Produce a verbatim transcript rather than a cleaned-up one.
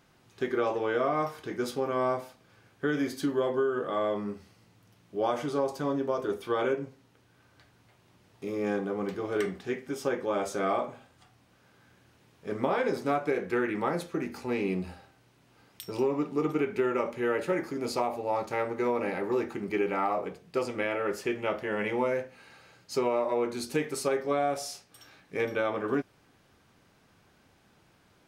take it all the way off, take this one off. Here are these two rubber um, washers I was telling you about. They're threaded. And I'm going to go ahead and take this sight glass out. And mine is not that dirty. Mine's pretty clean. There's a little bit, little bit of dirt up here. I tried to clean this off a long time ago and I, I really couldn't get it out. It doesn't matter. It's hidden up here anyway. So I would just take the sight glass and I'm going to rinse.